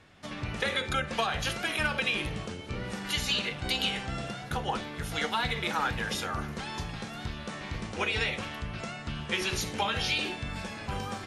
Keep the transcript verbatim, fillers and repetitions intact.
Take a good bite. Just pick it up and eat it. Just eat it. Dig in. Come on. You're, you're lagging behind there, sir. What do you think? Is it spongy?